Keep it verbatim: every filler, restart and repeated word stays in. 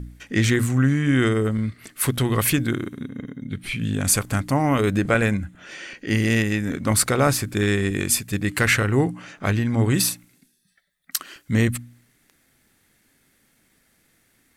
Et j'ai voulu euh, photographier de, depuis un certain temps euh, des baleines. Et dans ce cas-là, c'était, c'était des cachalots à l'île Maurice. Mais